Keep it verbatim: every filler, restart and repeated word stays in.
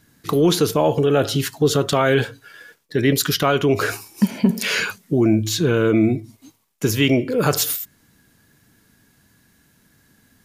groß. Das war auch ein relativ großer Teil der Lebensgestaltung. Und ähm, deswegen hat es